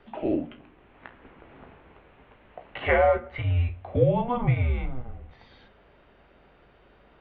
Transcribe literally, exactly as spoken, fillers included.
Cold. Catecholamines.